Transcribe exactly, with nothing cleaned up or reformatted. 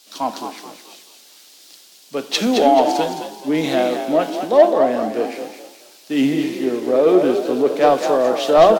accomplishments. But too often, we have much lower ambition. The easier road is to look out for ourselves